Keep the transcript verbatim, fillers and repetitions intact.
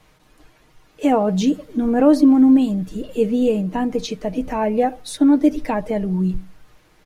E oggi numerosi monumenti e vie in tante città d'Italia sono dedicate a lui.